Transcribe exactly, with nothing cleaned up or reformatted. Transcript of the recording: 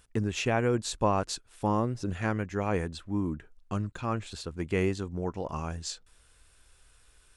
In the shadowed spots, fauns and hamadryads wooed, unconscious of the gaze of mortal eyes.